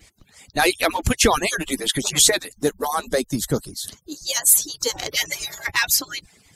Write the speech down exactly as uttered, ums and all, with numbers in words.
Now, I'm going to put you on air to do this because you said that Ron baked these cookies. Yes, he did, and they are absolutely